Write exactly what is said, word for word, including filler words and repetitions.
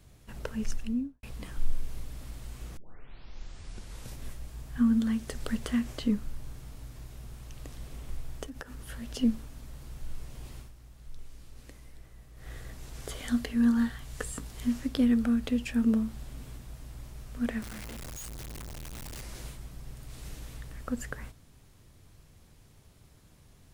a place for you right now. I would like to protect you, to comfort you, to help you relax and forget about your trouble, whatever it is. That goes great.